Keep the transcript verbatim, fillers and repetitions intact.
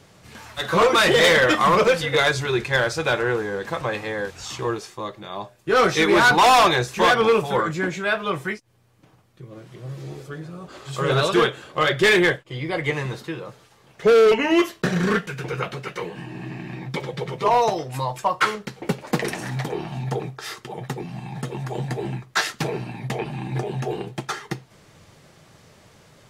I cut oh, my shit. hair. I don't think you guys really care. I said that earlier. I cut my hair. It's short as fuck now. Yo, should it we was have, long as fuck have a little before. Should we have a little freeze? Do you want, do you want a little freeze off? Alright, let's do it. Alright, get in here. Okay, you gotta get in this too, though. Go, motherfucker.